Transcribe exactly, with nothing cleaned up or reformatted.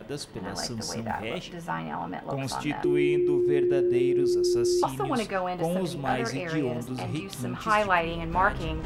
pela Samsung Hash, constituindo verdadeiros assassínios com os mais hediondos requintes.